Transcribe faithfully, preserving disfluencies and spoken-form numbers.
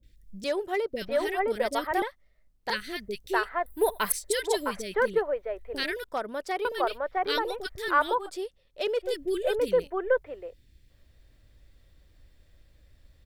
ଯେଉଁଭଳି ବ୍ୟବହାର କରାଯାଉଥିଲା ତାହା ଦେଖି ମୁଁ ଆଶ୍ଚର୍ଯ୍ୟ ହୋଇଯାଇଥିଲି, କାରଣ କର୍ମଚାରୀମାନେ ଆମ କଥା ନ ବୁଝି ଏମିତି ବୁଲୁଥିଲେ।